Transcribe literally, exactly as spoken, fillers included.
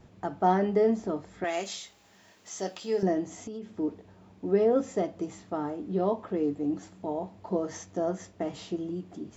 Abundance of fresh, succulent seafood will satisfy your cravings for coastal specialties.